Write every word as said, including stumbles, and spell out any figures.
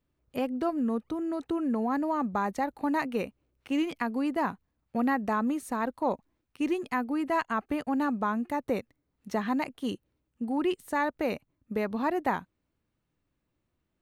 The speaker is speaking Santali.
ᱮᱠᱫᱚᱢ ᱱᱚᱛᱩᱱ ᱱᱚᱛᱩᱱ ᱱᱚᱣᱟ ᱱᱚᱣᱟ ᱵᱟᱡᱟᱨ ᱠᱷᱚᱱᱟᱜ ᱜᱮ ᱠᱤᱨᱤᱧ ᱟᱹᱜᱩᱭᱫᱟ ᱚᱱᱟ ᱫᱟᱢᱤ ᱥᱟᱨ ᱠᱚ ᱠᱤᱨᱤᱧ ᱟᱹᱜᱩᱭᱫᱟ ᱟᱯᱮ ᱚᱱᱟ ᱵᱟᱝ ᱠᱟᱛᱮᱫ ᱡᱟᱦᱟᱱᱟᱜ ᱠᱤ ᱜᱩᱨᱤᱡ ᱥᱟᱨ ᱯᱮ ᱵᱮᱵᱚᱦᱟᱨᱮᱫᱟ ?